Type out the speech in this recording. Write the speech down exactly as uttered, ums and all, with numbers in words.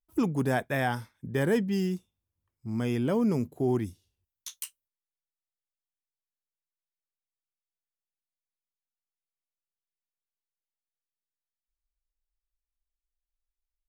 apple guda ɗaya da rabi mai launin kore.